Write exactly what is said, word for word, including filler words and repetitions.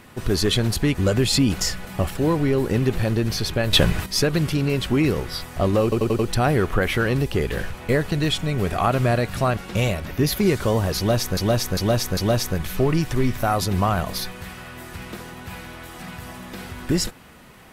Position speak, leather seats, a four-wheel independent suspension, seventeen inch wheels, a low tire pressure indicator, air conditioning with automatic climate, and this vehicle has less than less than less than less than forty-three thousand miles. This